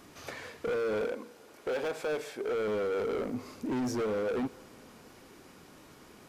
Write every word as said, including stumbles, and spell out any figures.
Uh, R F F uh, is uh,